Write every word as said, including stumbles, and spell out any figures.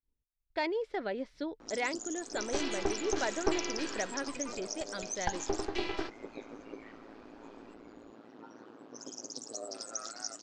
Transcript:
కనీస వయస్సు, ర్యాంకులో సమయం వంటివి పదోన్నతిని ప్రభావితం చేసే అంశాలు.